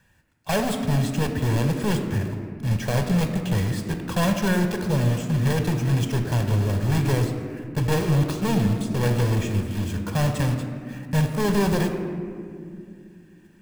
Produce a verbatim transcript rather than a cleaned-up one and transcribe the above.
I was pleased to appear on the first panel and tried to make the case that, contrary to claims from Heritage Minister Pablo Rodriguez, the bill includes the regulation of user content, and further that it